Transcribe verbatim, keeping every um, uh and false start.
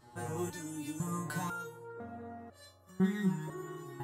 Who do you call? Mm-hmm.